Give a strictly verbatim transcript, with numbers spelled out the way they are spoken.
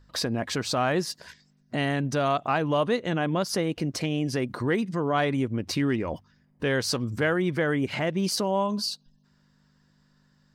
and exercise. And uh, I love it. And I must say it contains a great variety of material. There's some very, very heavy songs.